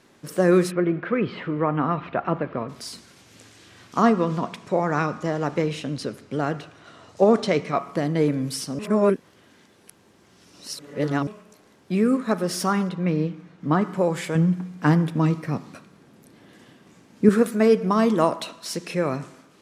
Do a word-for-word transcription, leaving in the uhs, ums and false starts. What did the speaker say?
Those will increase who run after other gods. I will not pour out their libations of blood, or take up their names. You have assigned me my portion and my cup. You have made my lot secure.